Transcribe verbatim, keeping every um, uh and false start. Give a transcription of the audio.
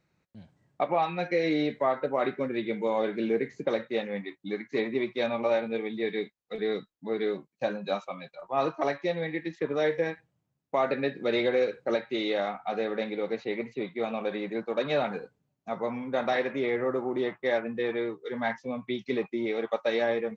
അപ്പൊ അന്നൊക്കെ ഈ പാട്ട് പാടിക്കൊണ്ടിരിക്കുമ്പോൾ അവർക്ക് ലിറിക്സ് കളക്ട് ചെയ്യാൻ വേണ്ടിയിട്ട് ലിറിക്സ് എഴുതി വെക്കുക എന്നുള്ളതായിരുന്നു ഒരു വലിയൊരു ഒരു ഒരു ചലഞ്ച് ആ സമയത്ത്. അപ്പൊ അത് കളക്ട് ചെയ്യാൻ വേണ്ടിയിട്ട് ചെറുതായിട്ട് പാട്ടിന്റെ വരികൾ കളക്ട് ചെയ്യുക, അത് എവിടെയെങ്കിലും ഒക്കെ ശേഖരിച്ച് വെക്കുക എന്നുള്ള രീതിയിൽ തുടങ്ങിയതാണിത്. അപ്പം രണ്ടായിരത്തി ഏഴോട് കൂടിയൊക്കെ അതിന്റെ ഒരു ഒരു മാക്സിമം പീക്കിലെത്തി ഒരു പത്തയ്യായിരം